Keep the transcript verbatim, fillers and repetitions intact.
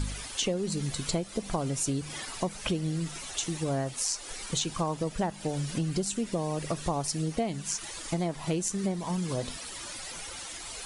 chosen to take the policy of clinging towards the Chicago platform in disregard of passing events and have hastened them onward.